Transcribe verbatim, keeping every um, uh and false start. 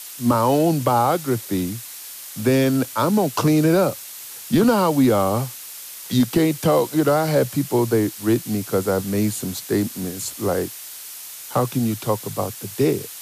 my own biography, then I'm going to clean it up. You know how we are. You can't talk. You know, I had people, they written me because I've made some statements like, how can you talk about the dead?